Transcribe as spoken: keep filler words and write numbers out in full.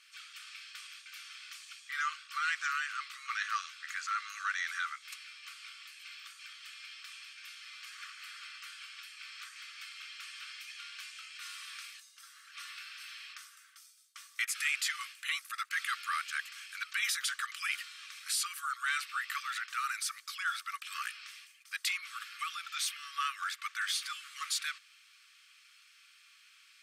You know, when I die, I'm going to hell because I'm already in heaven. It's day two of paint for the pickup project, and the basics are complete. The silver and raspberry colors are done, and some clear has been applied. The team worked well into the small hours, but there's still one step